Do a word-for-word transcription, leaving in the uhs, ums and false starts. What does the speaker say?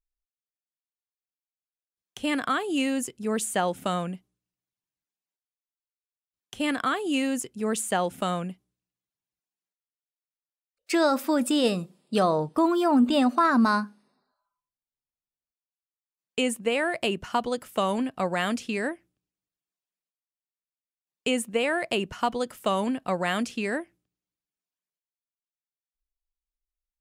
Can I use your cell phone? Can I use your cell phone? 这附近有公用电话吗？ Is there a public phone around here? Is there a public phone around here?